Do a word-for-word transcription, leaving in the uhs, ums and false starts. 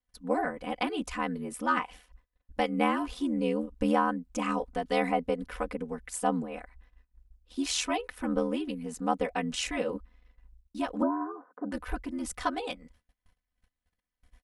word at any time in his life, but now he knew beyond doubt that there had been crooked work somewhere. He shrank from believing his mother untrue, yet where else could the crookedness come in?